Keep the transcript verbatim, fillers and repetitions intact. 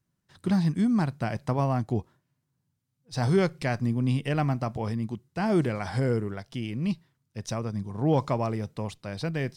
Kyllähän sen ymmärtää, että tavallaan kun sä hyökkäät niinku niihin elämäntapoihin niinku täydellä höyryllä kiinni, että sä otat niinku ruokavalio tosta ja sä teet